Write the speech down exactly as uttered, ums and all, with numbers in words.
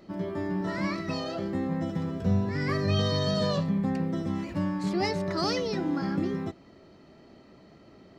Mommy! Mommy! She was calling you, Mommy.